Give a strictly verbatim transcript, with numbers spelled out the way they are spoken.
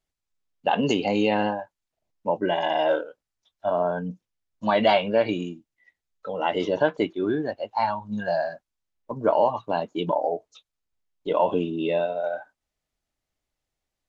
rảnh thì hay uh, một là uh, ngoài đàn ra thì còn lại thì sở thích thì chủ yếu là thể thao như là bóng rổ hoặc là chạy bộ. Chạy bộ thì uh,